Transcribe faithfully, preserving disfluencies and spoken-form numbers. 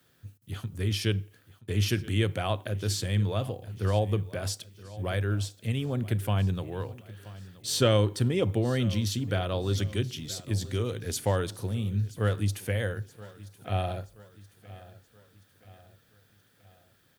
you know, they should they should be about at the same level. They're all the best writers anyone could find in the world. So to me, a boring G C battle is a good G C, is good as far as clean, or at least fair. Uh,